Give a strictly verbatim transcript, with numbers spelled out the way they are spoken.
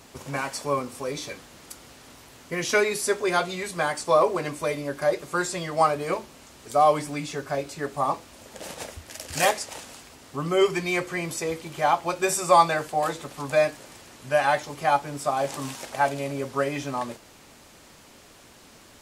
with MaxFlow inflation. I'm going to show you simply how to use MaxFlow when inflating your kite. The first thing you want to do is always leash your kite to your pump. Next, remove the neoprene safety cap. What this is on there for is to prevent the actual cap inside from having any abrasion on the